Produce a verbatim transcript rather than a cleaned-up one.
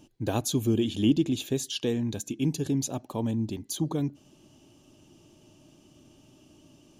Dazu würde ich lediglich feststellen, dass die Interimsabkommen den Zugang